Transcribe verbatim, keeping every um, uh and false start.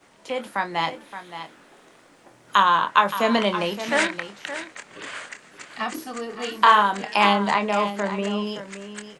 from that from that uh, our feminine uh, our nature. Feminine nature. Absolutely. Um, and um, I know and for, I me, know for me,